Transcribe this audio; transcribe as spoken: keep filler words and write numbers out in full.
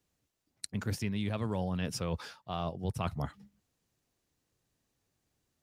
And Christina, you have a role in it, so uh, we'll talk more.